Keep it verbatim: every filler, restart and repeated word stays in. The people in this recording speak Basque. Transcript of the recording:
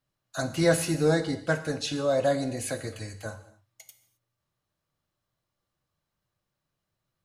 Antiazidoek hipertentsioa eragin dezakete eta.